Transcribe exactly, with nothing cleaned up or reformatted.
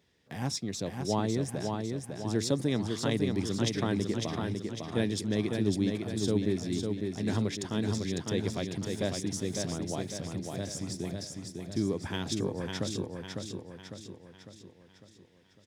Asking yourself, Asking why yourself, is that? Why is that? Is there something I'm hiding because I'm just trying to get by? Can I just make it through the week? I'm so busy. I know how much time this is going to take if I confess these things to my wife, if I confess these things to a pastor or a trusted or a trusted or a trusted or a trusted.